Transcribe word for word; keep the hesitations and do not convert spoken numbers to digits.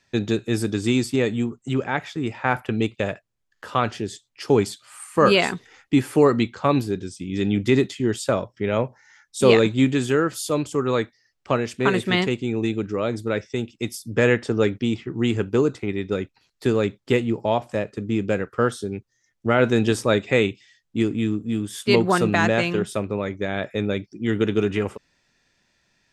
is a disease, yeah, you you actually have to make that conscious choice first yeah. before it becomes a disease, and you did it to yourself, you know. So yeah. like you deserve some sort of like punishment, punishment if you're taking illegal drugs, but I think it's better to like be rehabilitated, like to like get you off that to be a better person, rather than just like, hey, you you you smoke some meth thing. or something like that, and like you're going to go to jail for